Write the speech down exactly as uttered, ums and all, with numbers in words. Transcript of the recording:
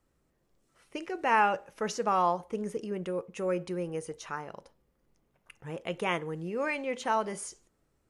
Think about, first of all, things that you enjoyed doing as a child, right? Again, when you were in your childish